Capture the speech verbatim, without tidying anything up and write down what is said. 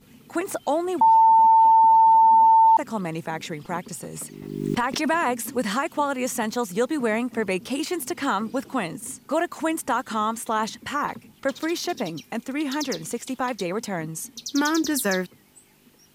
Quince only ethical manufacturing practices. Pack your bags with high-quality essentials you'll be wearing for vacations to come with Quince. Go to quince.com slash pack for free shipping and three sixty-five day returns. Mom deserved